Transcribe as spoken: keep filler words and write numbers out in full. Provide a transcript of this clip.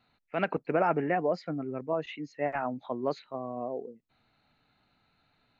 فانا كنت بلعب اللعبه اصلا ال اربعة وعشرين ساعه ومخلصها و...